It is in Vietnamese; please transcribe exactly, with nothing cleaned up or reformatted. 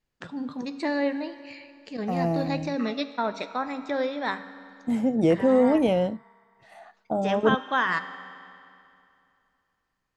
Không, không biết chơi luôn ấy, kiểu như là tôi hay À, chơi mấy cái trò trẻ con hay chơi ấy bà. dễ thương quá À, nhỉ. Ờ, chém Bình hoa quả.